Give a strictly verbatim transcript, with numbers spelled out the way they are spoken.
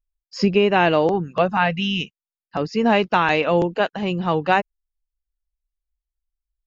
司機大佬唔該快啲，頭先喺大澳吉慶後街